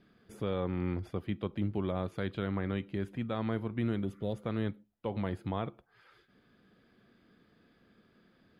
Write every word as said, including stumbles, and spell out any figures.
să, să fii tot timpul la să ai cele mai noi chestii, dar am mai vorbit noi despre asta, nu e tocmai smart.